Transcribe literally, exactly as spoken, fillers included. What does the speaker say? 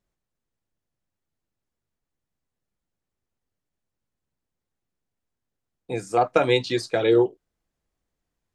Exatamente isso, cara. Eu,